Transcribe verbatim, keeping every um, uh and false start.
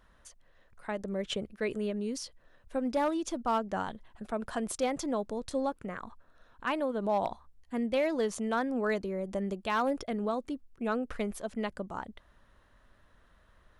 cried the merchant, greatly amused. "From Delhi to Baghdad, and from Constantinople to Lucknow. I know them all, and there lives none worthier than the gallant and wealthy young prince of Nekabad."